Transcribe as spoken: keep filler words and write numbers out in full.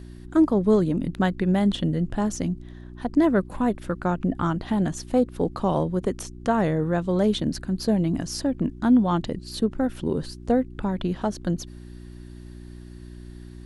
Uncle William, it might be mentioned in passing, had never quite forgotten Aunt Hannah's fateful call with its dire revelations concerning a certain unwanted, superfluous third-party husband's